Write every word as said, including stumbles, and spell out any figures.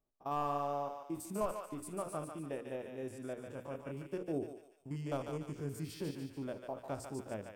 uh, it's not it's not something that that there's like macam pada kita, oh, we are going to transition into like podcast full time.